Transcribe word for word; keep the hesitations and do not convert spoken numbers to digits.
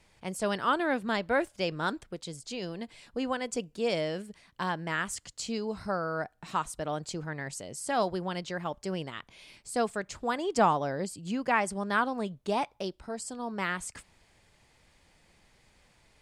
And so in honor of my birthday month, which is June, we wanted to give a mask to her hospital and to her nurses. So we wanted your help doing that. So for twenty dollars, you guys will not only get a personal mask